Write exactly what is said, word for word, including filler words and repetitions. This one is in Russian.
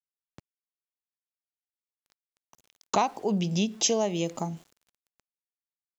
как убедить человека